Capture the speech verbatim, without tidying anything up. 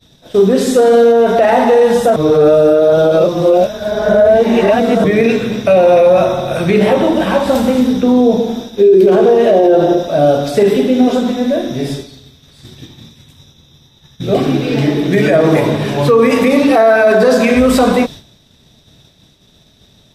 So this uh, tag is uh, we will uh, we'll have to have something to uh, you have a, a, a safety pin or something like that. Yes. No? We'll, okay. So we will uh, just give you something.